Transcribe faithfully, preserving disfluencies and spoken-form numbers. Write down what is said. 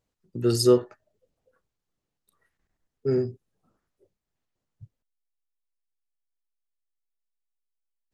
بالظبط. مم.